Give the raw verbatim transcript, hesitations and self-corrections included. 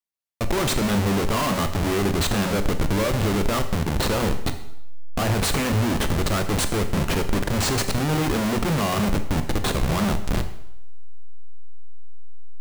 Of course the men who look on ought to be able to stand up with the gloves or without them themselves. I have scant use for the type of sportsmanship which consists merely in looking on at the feats of someone else.